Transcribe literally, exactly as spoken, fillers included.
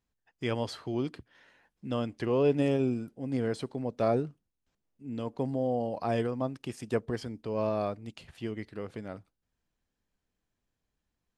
Digamos, Hulk no entró en el universo como tal, no como Iron Man, que sí ya presentó a Nick Fury, creo, al final.